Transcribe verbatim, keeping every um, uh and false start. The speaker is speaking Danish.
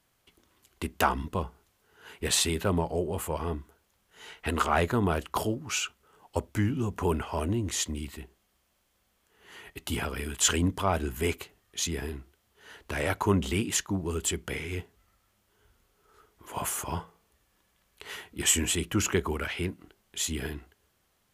Det damper. Jeg sætter mig over for ham. Han rækker mig et krus og byder på en honningsnitte. De har revet trinbrættet væk, siger han. Der er kun læskuret tilbage. Hvorfor? Jeg synes ikke, du skal gå derhen, siger han.